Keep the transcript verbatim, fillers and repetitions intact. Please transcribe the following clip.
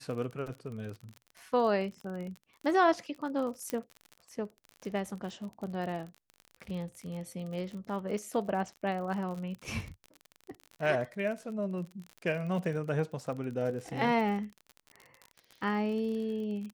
sobrou pra tu mesmo. Foi, foi. Mas eu acho que quando se eu, se eu tivesse um cachorro quando eu era criancinha assim mesmo, talvez sobrasse pra ela realmente. É, a criança não, não, não tem tanta responsabilidade assim. É. Aí